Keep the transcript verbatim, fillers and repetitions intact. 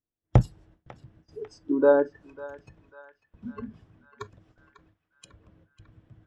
Let's do that.